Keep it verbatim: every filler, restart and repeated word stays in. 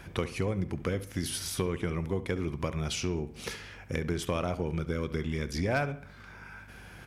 το χιόνι που πέφτει στο χιονοδρομικό κέντρο του Παρνασσού, στο αράχοβο μετέο τελεία τζι άρ.